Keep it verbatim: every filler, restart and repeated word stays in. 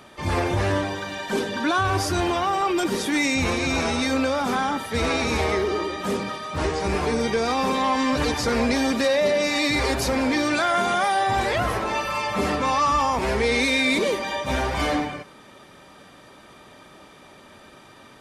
Blossom on the tree, you know how I feel. It's a new dawn, it's a new day, it's a new life for me.